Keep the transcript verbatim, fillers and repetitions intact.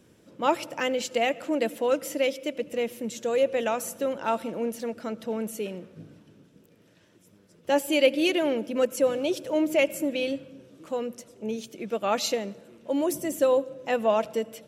Macht eine Stärkung der Volksrechte betreffend Steuerbelastung auch in unserem Kanton Sinn? Dass die Regierung die Motion nicht umsetzen will, kommt nicht überraschend und musste so erwartet